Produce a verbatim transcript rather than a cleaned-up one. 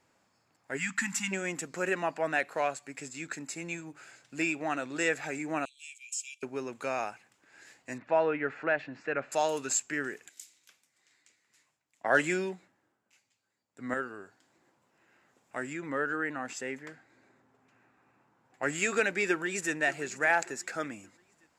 Are you continuing to put him up on that cross because you continually want to live how you want to live inside the will of God and follow your flesh instead of follow the Spirit? Are you the murderer? Are you murdering our Savior? Are you going to be the reason that his wrath is coming?